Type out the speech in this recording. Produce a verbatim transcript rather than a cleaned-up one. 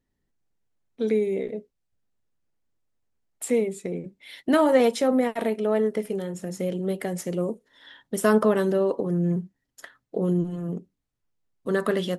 Li- Sí, sí. No, de hecho me arregló el de finanzas, él me canceló. Me estaban cobrando un, un, una colegiatura